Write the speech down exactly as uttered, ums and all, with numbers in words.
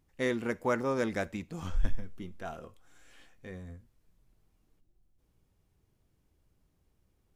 el recuerdo del gatito pintado. Eh,